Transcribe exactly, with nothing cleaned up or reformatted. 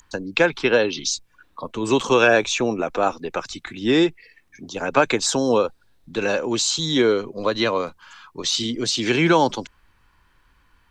syndicales qui réagissent. Quant aux autres réactions de la part des particuliers, je ne dirais pas qu'elles sont euh, de la, aussi, euh, on va dire, euh, aussi, aussi virulentes.